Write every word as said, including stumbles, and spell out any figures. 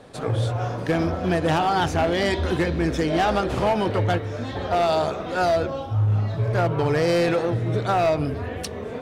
Que me dejaban a saber, que me enseñaban cómo tocar uh, uh, uh, bolero, um,